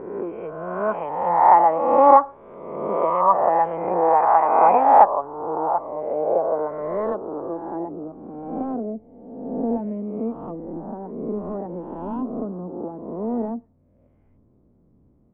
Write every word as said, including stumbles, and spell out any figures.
a la derecha. Tenemos solamente lugar para cuarenta comidas por la mañana, por la tarde, solamente autorizadas tres horas de trabajo, no cuatro horas.